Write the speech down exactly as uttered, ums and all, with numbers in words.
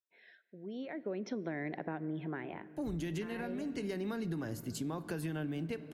We are going to learn about Nehemiah. Punge generalmente gli animali domestici, ma occasionalmente